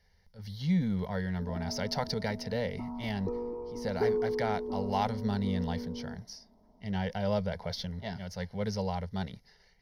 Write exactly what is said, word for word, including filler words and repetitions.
of you are your number one asset. I talked to a guy today, and he said, I've, I've got a lot of money in life insurance. And I, I love that question. Yeah. You know, it's like, what is a lot of money?